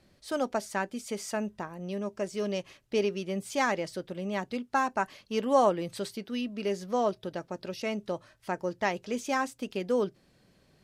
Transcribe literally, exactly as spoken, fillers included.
Sono passati sessant'anni, un'occasione per evidenziare, ha sottolineato il Papa, il ruolo insostituibile svolto da quattrocento facoltà ecclesiastiche ed oltre